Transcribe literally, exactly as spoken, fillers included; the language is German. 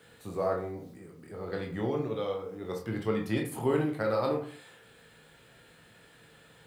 sozusagen ihrer Religion oder ihrer Spiritualität frönen, keine Ahnung.